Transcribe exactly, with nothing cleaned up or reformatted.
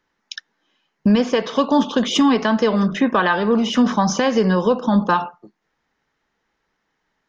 Mais cette reconstruction est interrompue par la Révolution française et ne reprend pas.